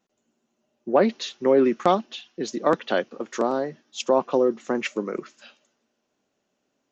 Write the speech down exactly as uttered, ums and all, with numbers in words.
White Noilly Prat is the archetype of dry, straw-colored French vermouth.